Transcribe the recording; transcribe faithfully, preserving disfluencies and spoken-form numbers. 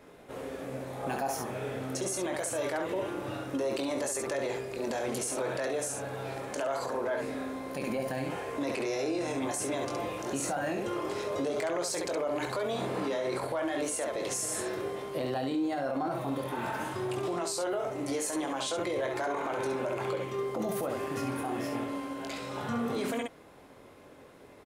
¿Una casa? Sí, sí, una casa de campo de quinientas hectáreas, quinientas veinticinco hectáreas, trabajo rural. ¿Te criaste ahí? Me crié ahí desde mi nacimiento. ¿Hija de? De Carlos Héctor Bernasconi y de Juana Alicia Pérez. ¿En la línea de hermanos cuántos tuviste? Uno solo, diez años mayor, que era Carlos Martín Bernasconi. ¿Cómo fue esa infancia? Y fue